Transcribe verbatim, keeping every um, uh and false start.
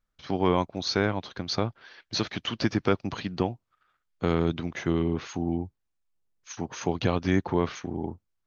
pour euh, un concert, un truc comme ça. Mais sauf que tout n'était pas compris dedans. Euh, donc euh, faut, faut, faut regarder quoi. Faut.